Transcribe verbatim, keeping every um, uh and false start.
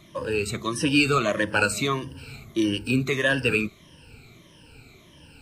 Eh, se ha conseguido la reparación eh, integral de veinte